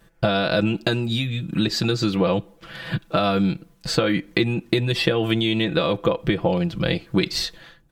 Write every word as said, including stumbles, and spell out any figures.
uh, and and you listeners as well. Um, so in in the shelving unit that I've got behind me, which